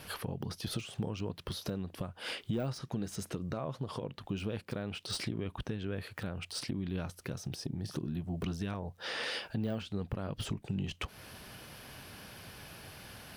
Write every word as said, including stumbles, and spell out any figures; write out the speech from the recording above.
Какво области? Всъщност моят живот е посветен на това. И аз, ако не състрадавах на хората, ако живеех крайно щастливо, и ако те живееха крайно щастливо, или аз така съм си мислил или въобразявал, нямаше да направя абсолютно нищо.